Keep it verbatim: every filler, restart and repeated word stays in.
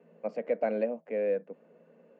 No sé qué tan lejos quede de tu